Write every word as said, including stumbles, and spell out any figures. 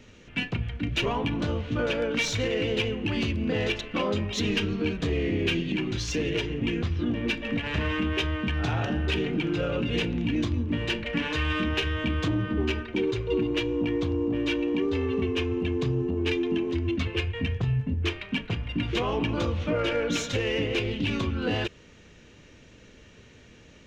From the first day we met until the day you said we're through, I've been loving you. From the first day you left